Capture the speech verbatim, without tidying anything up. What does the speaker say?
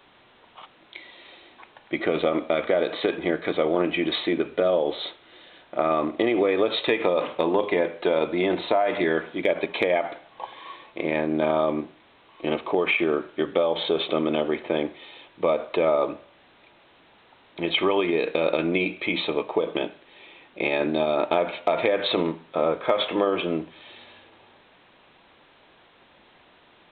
because I'm, I've got it sitting here because I wanted you to see the bells. Um, anyway, let's take a, a look at uh, the inside here. You got the cap and um, and of course your your bell system and everything, but um, it's really a, a neat piece of equipment. And uh, I've I've had some uh, customers and